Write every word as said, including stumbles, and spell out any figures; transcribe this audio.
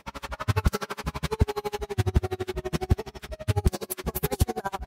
professional